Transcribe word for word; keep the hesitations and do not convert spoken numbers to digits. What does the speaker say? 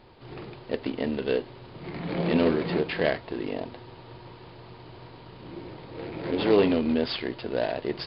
at the end of it in order to attract to the end. There's really no mystery to that. It's